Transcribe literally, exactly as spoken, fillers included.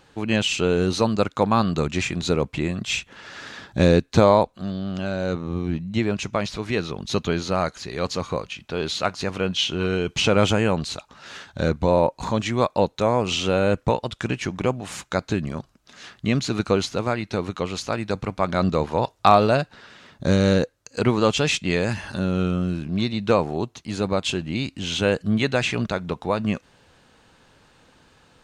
również Sonderkommando dziesięć zero pięć, to nie wiem, czy Państwo wiedzą, co to jest za akcja i o co chodzi. To jest akcja wręcz przerażająca, bo chodziło o to, że po odkryciu grobów w Katyniu Niemcy wykorzystywali to, wykorzystali to propagandowo, ale równocześnie mieli dowód i zobaczyli, że nie da się tak dokładnie